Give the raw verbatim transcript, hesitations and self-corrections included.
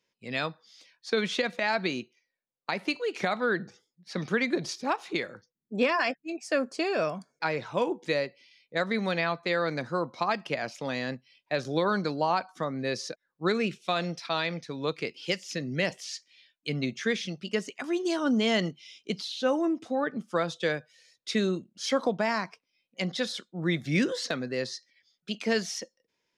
you know? So Chef Abby, I think we covered some pretty good stuff here. Yeah, I think so too. I hope that everyone out there on the Her Podcast land has learned a lot from this really fun time to look at hits and myths in nutrition, because every now and then it's so important for us to, to circle back and just review some of this, because